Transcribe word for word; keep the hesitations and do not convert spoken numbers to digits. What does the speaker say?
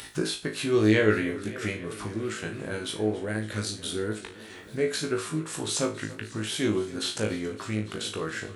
This peculiarity of the dream of pollution, as Rank has observed, makes it a fruitful subject to pursue in the study of dream distortion.